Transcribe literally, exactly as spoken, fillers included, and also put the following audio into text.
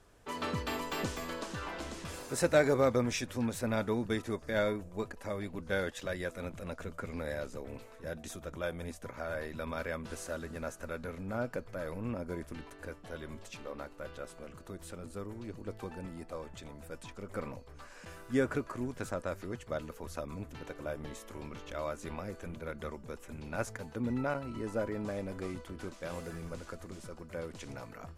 በሰጣ ገባ በምሽቱ መሰናዶው በኢትዮጵያ ወቅታዊ ጉዳዮች ላይ ያጠነጠነ ክርክር ነው የያዘው። የአዲሱ ጠቅላይ ሚኒስትር ኃይለማርያም ደሳለኝን አስተዳደርና ቀጣዩን አገሪቱ ልትከተል የምትችለውን አቅጣጫ አስመልክቶ የተሰነዘሩ የሁለት ወገን እይታዎችን የሚፈትሽ ክርክር ነው። የክርክሩ ተሳታፊዎች ባለፈው ሳምንት በጠቅላይ ሚኒስትሩ ምርጫ ዋዜማ የተንደረደሩበትን እናስቀድምና የዛሬና የነገይቱ ኢትዮጵያን ወደሚመለከቱ ርዕሰ ጉዳዮች እናምራ።